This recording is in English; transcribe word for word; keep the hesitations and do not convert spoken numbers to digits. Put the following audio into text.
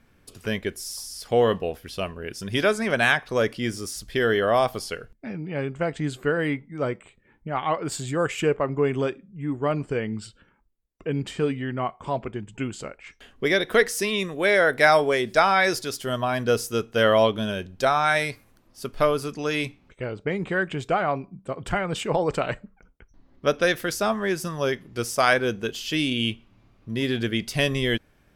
to think it's horrible for some reason. He doesn't even act like he's a superior officer. And yeah, in fact, he's very like, you know, this is your ship. I'm going to let you run things until you're not competent to do such. We get a quick scene where Galway dies, just to remind us that they're all going to die, supposedly. Because main characters die on die on the show all the time. But they, for some reason, like decided that she needed to be ten years